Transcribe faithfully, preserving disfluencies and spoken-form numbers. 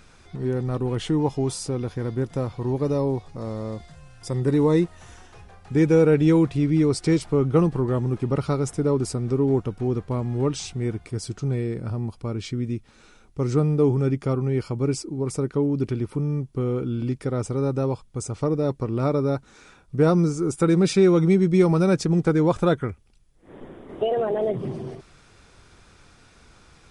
ناروغه شوی وخت اوس له خیره بیرته روغه ده او سندري وای د رادیو ټي وي او سټیج په غنو پروګرامونو کې برخه غستې ده او د سندرو او ټپو د پام ول شمیر کیسټونه هم خبر شوې دي پر ژوند او هنري کارونو خبر ورسره کوو د ټلیفون په لیک را سره دا وخت په سفر ده پر لار ده بیا هم ستړي مشي وګمي بي بي او مننه چې مونږ ته د وخت راکړ ډیر مننه